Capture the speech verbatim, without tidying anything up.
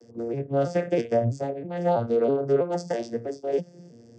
Com certeza, sabe? Mas ela durou, durou bastante, depois foi